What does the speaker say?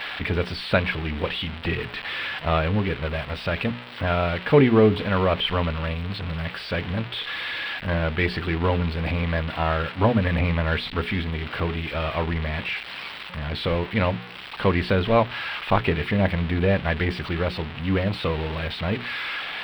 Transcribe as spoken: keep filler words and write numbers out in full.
because that's essentially what he did. Uh, and we'll get into that in a second. Uh, Cody Rhodes interrupts Roman Reigns in the next segment. Uh, basically, Romans and Heyman are Roman and Heyman are refusing to give Cody uh, a rematch. Uh, so, you know, Cody says, well, fuck it, if you're not going to do that, and I basically wrestled you and Solo last night,